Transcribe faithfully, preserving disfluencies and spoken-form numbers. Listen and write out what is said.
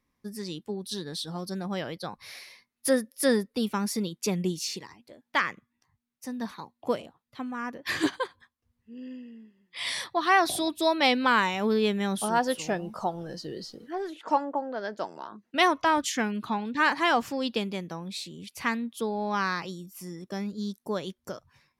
自己布置的时候，真的会有一种这这地方是你建立起来的。蛋真的好贵哦，他妈的嗯，我还有书桌没买，我也没有书桌。哦，它是全空的是不是？它是空空的那种吗？没有到全空，它它有附一点点东西，餐桌啊、椅子跟衣柜一个，